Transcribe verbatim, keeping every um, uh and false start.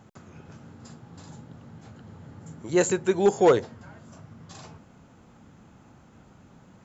если ты глухой